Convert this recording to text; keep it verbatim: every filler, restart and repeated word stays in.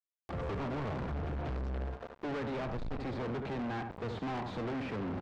for the world. Already other cities are looking at the smart solution